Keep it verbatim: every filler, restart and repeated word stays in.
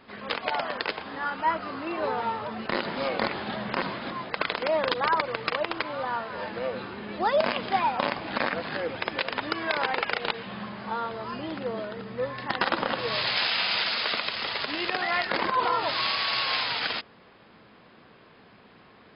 Now imagine me around. They're louder, way louder. They're what is that? That's it. A meteorite is um, a meteor, a little tiny meteor. Meteorite is called.